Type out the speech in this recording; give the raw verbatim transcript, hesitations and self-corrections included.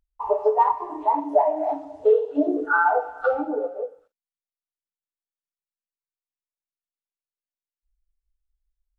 The potassium enzyme eighteen hours ten minutes